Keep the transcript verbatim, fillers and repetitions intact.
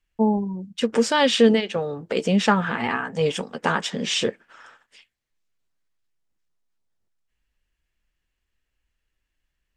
哦，就不算是那种北京、上海啊那种的大城市。